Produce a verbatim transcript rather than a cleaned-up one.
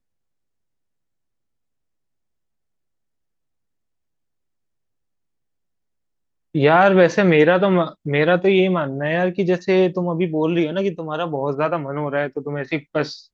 यार वैसे मेरा तो म- मेरा तो ये मानना है यार कि जैसे तुम अभी बोल रही हो ना कि तुम्हारा बहुत ज्यादा मन हो रहा है तो तुम ऐसी बस